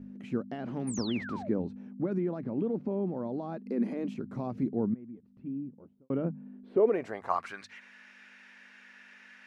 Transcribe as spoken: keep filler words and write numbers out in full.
your at-home barista skills. Whether you like a little foam or a lot, enhance your coffee, or maybe it's tea or soda. So many drink options.